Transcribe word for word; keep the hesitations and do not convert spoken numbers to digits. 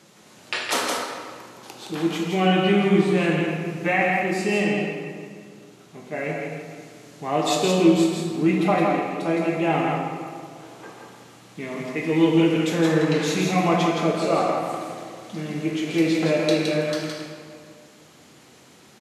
So what you want to do is then back this in, okay? While it's still loose, retighten it, tighten it down. You know, take a little bit of a turn and see how much it cuts off. And then get your case back in there.